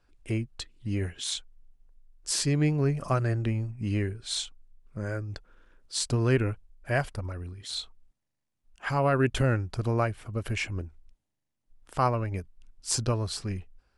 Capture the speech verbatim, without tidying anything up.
eight years. Seemingly unending years, and still later after my release. How I returned to the life of a fisherman, following it sedulously